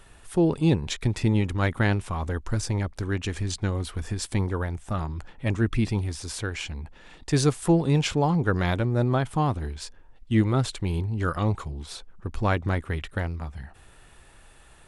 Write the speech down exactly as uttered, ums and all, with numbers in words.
"Full inch," continued my grandfather, pressing up the ridge of his nose with his finger and thumb, and repeating his assertion. "'Tis a full inch longer, madam, than my father's." "You must mean your uncle's," replied my great-grandmother.